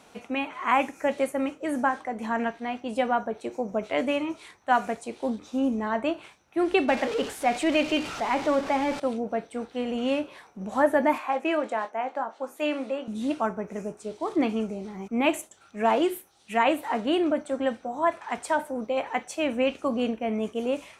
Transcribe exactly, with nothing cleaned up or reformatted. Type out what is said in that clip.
में ऐड करते समय इस बात का ध्यान रखना है कि जब आप बच्चे को बटर दे रहे हैं तो आप बच्चे को घी ना दें, क्योंकि बटर एक सैचुरेटेड फैट होता है तो वो बच्चों के लिए बहुत ज़्यादा हैवी हो जाता है। तो आपको सेम डे घी और बटर बच्चे को नहीं देना है। Next, rice. राइस अगेन बच्चों के लिए बहुत अच्छा फूड है, अच्छे वेट को गेन करने के लिए,